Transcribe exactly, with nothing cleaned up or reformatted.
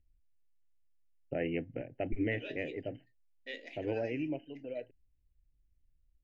طيب طب ماشي دلوقتي يعني طب. آه، طب احنا هو ايه بقى. المطلوب دلوقتي؟